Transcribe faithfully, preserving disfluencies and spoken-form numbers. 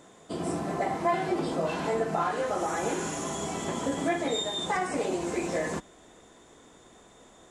With the head of an eagle and the body of a lion, the griffin is a fascinating creature.